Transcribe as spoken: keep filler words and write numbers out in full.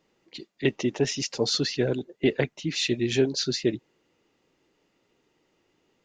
était assistant social et actif chez les Jeunes socialistes.